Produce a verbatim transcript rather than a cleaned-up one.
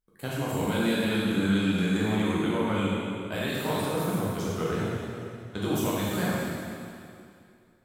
Kanske man får, men det, det, det, det hon gjorde var väl... Är det inte konstigt att folk är så upprörda egentligen? Ett osmakligt skämt.